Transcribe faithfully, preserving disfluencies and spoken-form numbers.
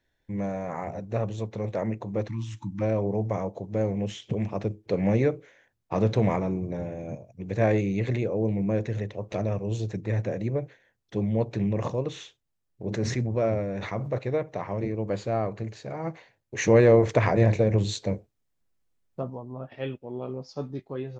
ما قدها بالظبط. لو انت عامل كوبايه رز، كوبايه وربع او كوبايه ونص، تقوم حاطط ميه، حاططهم على ال- البتاع يغلي. اول ما الميه تغلي تحط عليها الرز، تديها تقريبا، تقوم موطي النار خالص، وتسيبه بقى حبه كده بتاع حوالي ربع ساعه او تلت ساعه وشويه، وافتح عليها هتلاقي الرز استوى. طب والله حلو، والله الوصفات دي كويسة